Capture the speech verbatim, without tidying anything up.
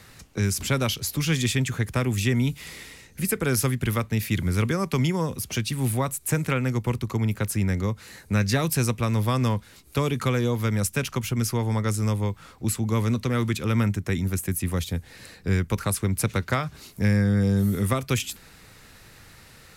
sprzedaż stu sześćdziesięciu hektarów ziemi wiceprezesowi prywatnej firmy. Zrobiono to mimo sprzeciwu władz Centralnego Portu Komunikacyjnego. Na działce zaplanowano tory kolejowe, miasteczko przemysłowo-magazynowo-usługowe. No to miały być elementy tej inwestycji właśnie pod hasłem C P K. Wartość